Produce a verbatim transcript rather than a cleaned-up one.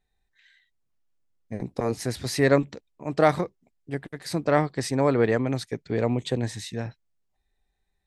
Entonces, pues sí, era un, t- un trabajo, yo creo que es un trabajo que sí no volvería a menos que tuviera mucha necesidad.